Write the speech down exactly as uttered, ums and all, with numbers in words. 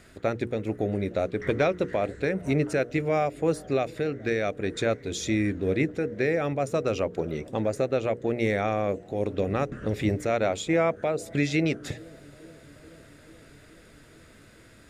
importante pentru comunitate. Pe de altă parte, inițiativa a fost la fel de apreciată și dorită de Ambasada Japoniei. Ambasada Japoniei a coordonat înființarea și a sprijinit